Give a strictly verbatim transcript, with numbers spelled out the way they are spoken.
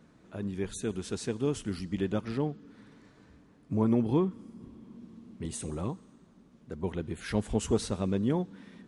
anniversaire de sacerdoce, le jubilé d'argent, moins nombreux, mais ils sont là. D'abord l'abbé Jean-François Saramagnan,